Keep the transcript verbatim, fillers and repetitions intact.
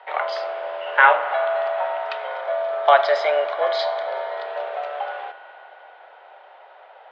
cards. Now purchasing codes.